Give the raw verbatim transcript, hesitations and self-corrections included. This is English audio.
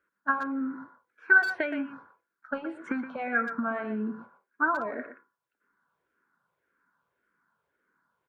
Um, he would say, please take care of my flower.